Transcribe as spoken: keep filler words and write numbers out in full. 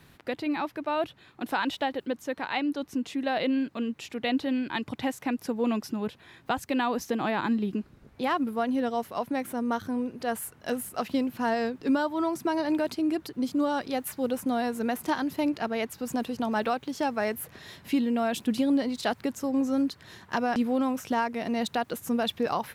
Göttingen aufgebaut und veranstaltet mit circa einem Dutzend SchülerInnen und Studentinnen ein Protestcamp zur Wohnungsnot. Was genau ist denn euer Anliegen? Ja, wir wollen hier darauf aufmerksam machen, dass es auf jeden Fall immer Wohnungsmangel in Göttingen gibt. Nicht nur jetzt, wo das neue Semester anfängt, aber jetzt wird es natürlich noch mal deutlicher, weil jetzt viele neue Studierende in die Stadt gezogen sind. Aber die Wohnungslage in der Stadt ist zum Beispiel auch